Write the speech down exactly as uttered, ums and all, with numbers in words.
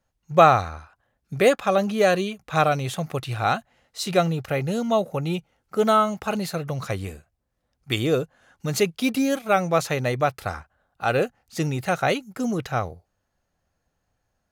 बा! बे फालांगियारि भारानि सम्पथिहा सिगांनिफ्रायनो मावख'नि गोनां फार्निचार दंखायो। बेयो मोनसे गिदिर रां बासायनाय बाथ्रा आरो जोंनि थाखाय गोमोथाव।